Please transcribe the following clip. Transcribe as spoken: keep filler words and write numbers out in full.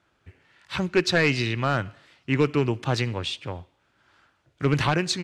한 끗 차이지만 이것도 높아진 것이죠. 여러분, 다른 친구